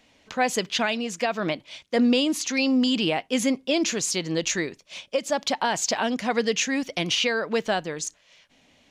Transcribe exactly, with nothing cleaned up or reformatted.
Oppressive Chinese government, the mainstream media isn't interested in the truth. It's up to us to uncover the truth and share it with others.